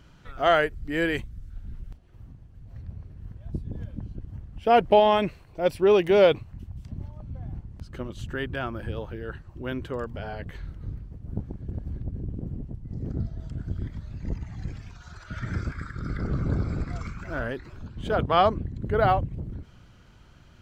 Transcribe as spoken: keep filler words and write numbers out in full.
All right, beauty. Shad Pond, that's really good. It's coming straight down the hill here, wind to our back. All right, shot Bob, good out.